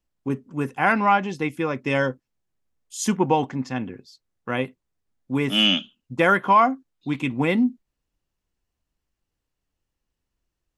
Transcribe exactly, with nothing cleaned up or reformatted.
With with Aaron Rodgers, they feel like they're Super Bowl contenders, right? With mm. Derek Carr, we could win.